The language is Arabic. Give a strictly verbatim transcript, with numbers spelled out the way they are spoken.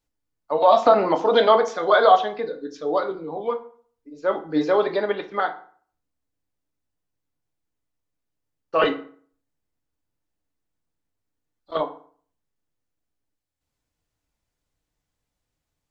هو اصلا المفروض ان هو بيتسوق له، عشان كده بيتسوق له ان هو بيزود, بيزود الجانب الاجتماعي. طيب. اه.